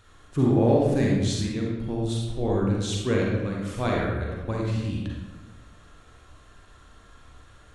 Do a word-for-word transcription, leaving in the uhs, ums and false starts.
Through all things the impulse poured and spread like fire at white heat.